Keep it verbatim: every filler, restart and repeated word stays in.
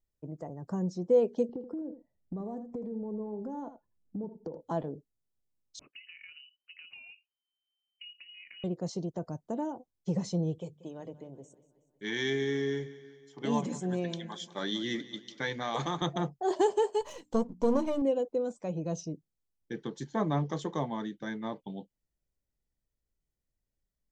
みたいな感じで、結局、回ってるものがもっとある。アメリカ知りたかったら、東に行けって言われてるんです。ええー、それは初めて聞きました。いい、行きたいな。ど、どの辺狙ってますか、東。えっと、実は何箇所か回りたいなと思って、